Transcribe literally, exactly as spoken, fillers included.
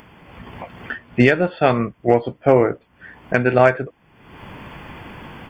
The other son was a poet, and delighted